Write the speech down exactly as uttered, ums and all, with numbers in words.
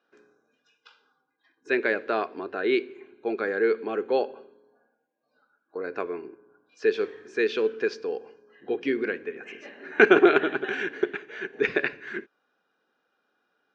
前回やったマタイ、今回やるマルコ、これ多分聖書、聖書テストご級ぐらいいってるやつです。で